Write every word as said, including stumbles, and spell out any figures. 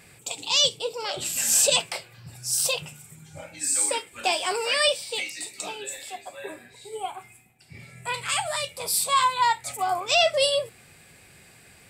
Today is my sick, sick, sick day. I'm really sick today, so yeah. And I'd like to shout out to Olivia.